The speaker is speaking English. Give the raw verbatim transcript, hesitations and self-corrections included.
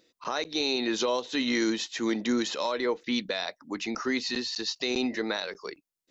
High gain is also used to induce audio feedback, which increases sustain dramatically.